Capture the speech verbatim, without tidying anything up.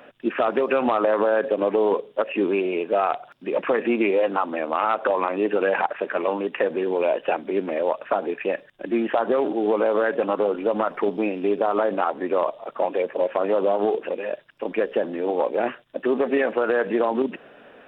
ဒီစာချုပ်ထဲမှာလည်းပဲကျွန်တော်တို့ F U A ကဒီအဖွဲ့အစည်းတွေရဲ့နာမည်မှာတော်လှန်ရေးဆိုတဲ့ဟာစကားလုံးလေးထည့်ပေးဖို့လည်းအကြံပေးမယ်ပေါ့အစဒီဖြင့်ဒီစာချုပ်ကိုလည်းပဲကျွန်တော်တို့ဒီကမှထိုးပြီးလေးစားလိုက်နာပြီးတော့အကောင့်တွေပေါ်ဆောင်ရွက်သွားဖို့ဆိုတဲ့တုံ့ပြန်ချက်မျိုးပေါ့ဗျာအထူးသဖြင့်ဆိုတဲ့ဒီကောင်